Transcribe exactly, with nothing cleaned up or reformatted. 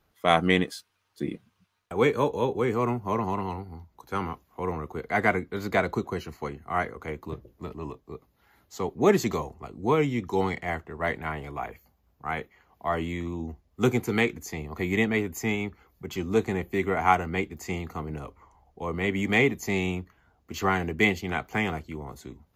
Five minutes. See you. Wait, oh, oh, wait, hold on, hold on, hold on, hold on. Tell me, hold on real quick. I got a, I just got a quick question for you. All right, okay, look, look, look, look, look. So where does you go? Like, what are you going after right now in your life, right? Are you looking to make the team? Okay, you didn't make the team, but you're looking to figure out how to make the team coming up. Or maybe you made the team, but you're on the bench, you're not playing like you want to.